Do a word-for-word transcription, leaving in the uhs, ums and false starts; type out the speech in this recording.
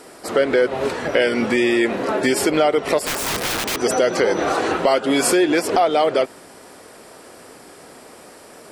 Suspended, and the the similar process started. But we say let's allow that.